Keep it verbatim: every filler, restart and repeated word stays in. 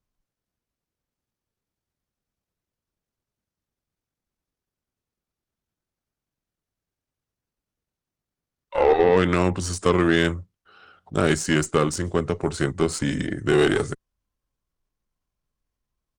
Ay, no, pues está re bien. Ay, sí, está al cincuenta por ciento, sí deberías de.